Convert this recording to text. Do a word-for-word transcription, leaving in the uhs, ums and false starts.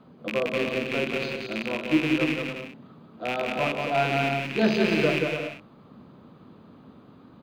about getting purchased and not giving them. Uh, but um, yes, this is a